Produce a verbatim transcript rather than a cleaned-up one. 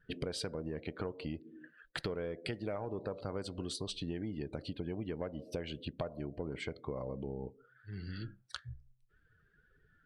pre seba nejaké kroky, ktoré keď náhodou tam tá vec v budúcnosti nevyjde, tak ti to nebude vadiť tak, že ti padne úplne všetko, alebo... Mm-hmm.